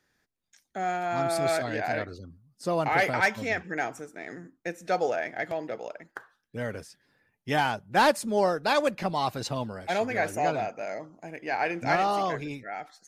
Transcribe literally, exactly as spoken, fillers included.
Uh, I'm so sorry. Yeah, I forgot his name. So unprofessional. I, I can't pronounce his name. It's double A. I call him double A. There it is. Yeah, that's more. That would come off as Homer. I don't think I saw gotta, that though. I, yeah, I didn't. No, I didn't see he, draft.